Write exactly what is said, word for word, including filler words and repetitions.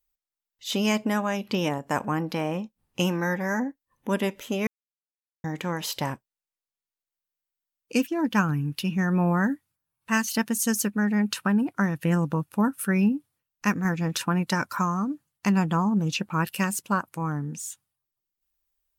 She had no idea that one day a murderer would appear on her doorstep. If you're dying to hear more, past episodes of Murder in twenty are available for free at murder in twenty dot com and on all major podcast platforms.